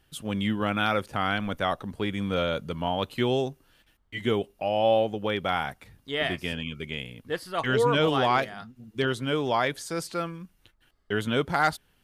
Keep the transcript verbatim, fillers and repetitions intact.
when you run out of time without completing the, the molecule, you go all the way back yes. to the beginning of the game. This is a there's horrible no idea. There's no life system. There's no pass